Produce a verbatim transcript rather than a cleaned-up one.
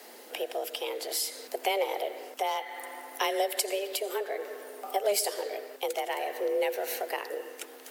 people of Kansas, but then added that I live to be two hundred, at least one hundred, and that I have never forgotten.